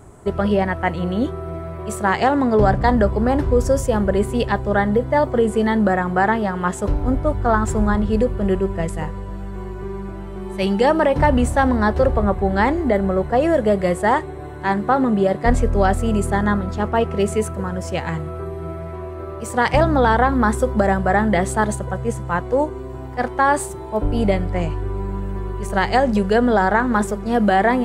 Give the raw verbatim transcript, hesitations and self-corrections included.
Di pengkhianatan ini, Israel mengeluarkan dokumen khusus yang berisi aturan detail perizinan barang-barang yang masuk untuk kelangsungan hidup penduduk Gaza. Sehingga mereka bisa mengatur pengepungan dan melukai warga Gaza tanpa membiarkan situasi di sana mencapai krisis kemanusiaan. Israel melarang masuk barang-barang dasar seperti sepatu, kertas, kopi, dan teh. Israel juga melarang masuknya barang